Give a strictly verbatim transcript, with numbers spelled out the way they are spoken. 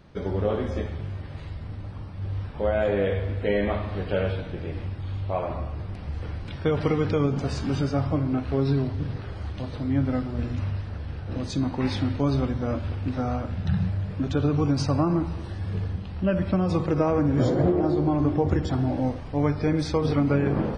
Bogorodici, koja je tema večerašnje tribine. Hvala vam. Evo prvo to da, da se zahvalim na pozivu ocu Miodragu i ocima koji su me pozvali da, da večera da budem sa vama. Ne bih to nazvao predavanje, više bih nazvao malo da popričamo o ovoj temi s obzirom da je